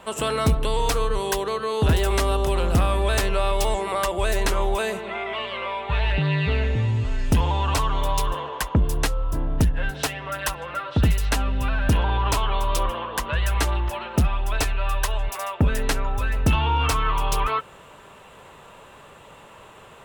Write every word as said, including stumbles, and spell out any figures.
No suenan tururururu. La llamada por el highway, lo hago my way, no way. Turururu. Encima ya una sisa, güey. Turururu. La llamada por el highway, lo hago my way, no way. Turururu.